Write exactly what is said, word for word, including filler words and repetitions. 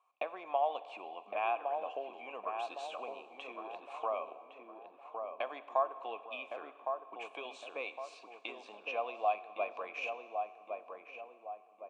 Every molecule of matter in the whole universe is swinging to and fro. Every particle of ether which fills space is in jelly-like vibration.